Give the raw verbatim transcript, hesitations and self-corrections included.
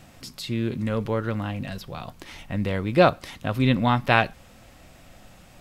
to no border line as well. And there we go. Now if we didn't want that